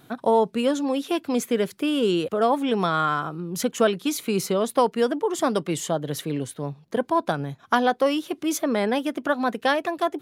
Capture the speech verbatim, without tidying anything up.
ο οποίος μου είχε εκμυστηρευτεί πρόβλημα σεξουαλικής φύσεως, το οποίο δεν μπορούσε να το πει στους άντρες φίλους του. Τρεπότανε. Αλλά το είχε πει σε μένα γιατί πραγματικά ήταν κάτι